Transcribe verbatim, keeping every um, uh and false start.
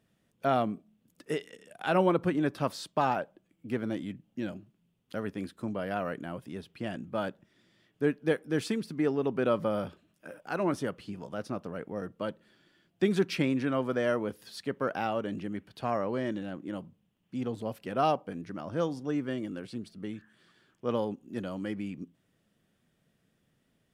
Um, it, I don't want to put you in a tough spot, given that you you know everything's kumbaya right now with E S P N, but there there there seems to be a little bit of a I don't want to say upheaval. That's not the right word, but things are changing over there with Skipper out and Jimmy Pitaro in, and uh, you know Beatles off Get Up, and Jamel Hill's leaving, and there seems to be little you know maybe